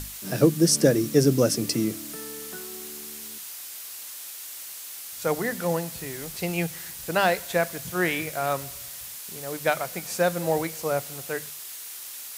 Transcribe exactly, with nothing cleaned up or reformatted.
I hope this study is a blessing to you. So we're going to continue tonight, chapter three. Um, you know, we've got, I think, seven more weeks left in the thirteenth.